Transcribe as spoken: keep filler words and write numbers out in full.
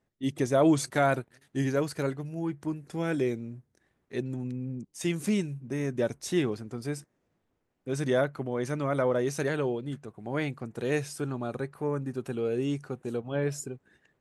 y que sea buscar, y que sea buscar algo muy puntual en, en un sinfín de, de archivos. Entonces, entonces sería como esa nueva labor, ahí estaría lo bonito, como ve, encontré esto en lo más recóndito, te lo dedico, te lo muestro.